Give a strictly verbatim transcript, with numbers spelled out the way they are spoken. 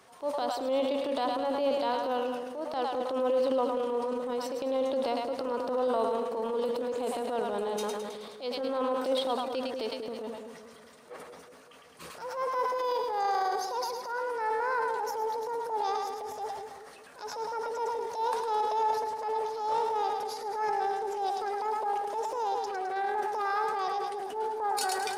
ও পাঁচ মিনিট একটু ঢাকনা দিয়ে ডাক রাখবো, তারপর তোমার ওই যে লবণ মবন হয়েছে কিনা একটু দেখো। তোমার তো আবার লবণ কম হলে তুমি খাইতে পারবে না, না এই জন্য আমাদের সব দিক দেখতে হবে।